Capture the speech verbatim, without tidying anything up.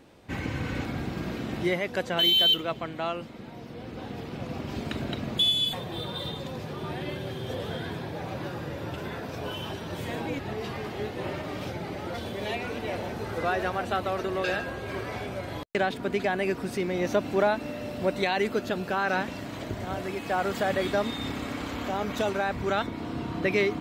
ये है कचहरी का दुर्गा पंडाल। तो गाइस हमारे साथ और दो लोग हैं। राष्ट्रपति के आने की खुशी में ये सब पूरा मोतिहारी को चमका रहा है। यहाँ देखिए चारों साइड एकदम काम चल रहा है पूरा। देखिए